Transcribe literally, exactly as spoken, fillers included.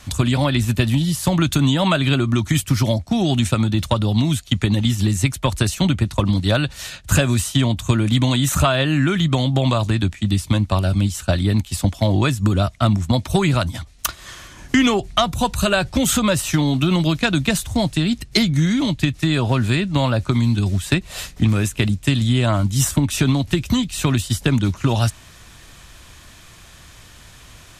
entre l'Iran et les États-Unis semble tenir malgré le blocus toujours en cours du fameux détroit d'Ormuz qui pénalise les exportations de pétrole mondial. Trêve aussi entre le Liban et Israël. Le Liban bombardé depuis des semaines par l'armée israélienne qui s'en prend au Hezbollah, un mouvement pro-iranien. Une eau impropre à la consommation. De nombreux cas de gastro-entérite aiguë ont été relevés dans la commune de Rousset. Une mauvaise qualité liée à un dysfonctionnement technique sur le système de chloration.